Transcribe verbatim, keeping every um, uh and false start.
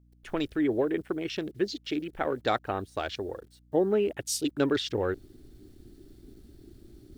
twenty-three award information, visit j d power dot com slash awards. Only at Sleep Number stores.